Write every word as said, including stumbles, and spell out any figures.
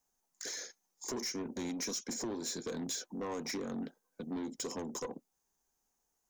Fortunately, just before this event, Ma Jian had moved to Hong Kong.